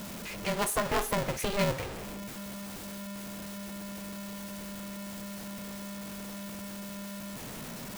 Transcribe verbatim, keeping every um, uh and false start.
es bastante, bastante exigente.